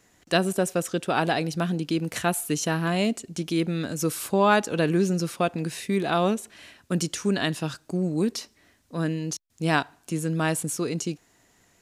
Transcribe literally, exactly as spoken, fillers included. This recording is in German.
Das ist das, was Rituale eigentlich machen. Die geben krass Sicherheit, die geben sofort oder lösen sofort ein Gefühl aus und die tun einfach gut. Und ja, die sind meistens so integriert.